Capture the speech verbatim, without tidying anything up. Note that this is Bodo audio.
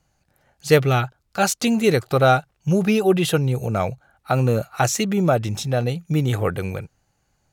जेब्ला कास्टिं डिरेक्टरआ मुभि अ'डिशननि उनाव आंनो आसि बिमा दिन्थिनानै मिनिहरदोंमोन।